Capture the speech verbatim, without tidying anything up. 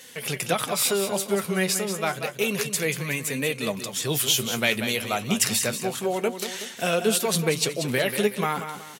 Werkelijke dag als, uh, als burgemeester. We waren de enige twee gemeenten in Nederland als Hilversum en Weide-Meeren waar niet gestemd mocht worden. Uh, dus het was een beetje onwerkelijk, maar